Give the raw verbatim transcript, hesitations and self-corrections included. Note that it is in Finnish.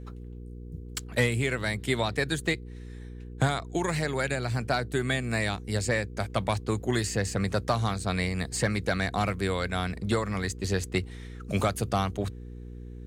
ei hirveän kivaa. Tietysti äh, urheilu edellähän täytyy mennä ja, ja se, että tapahtuu kulisseissa mitä tahansa, niin se mitä me arvioidaan journalistisesti, kun katsotaan puht-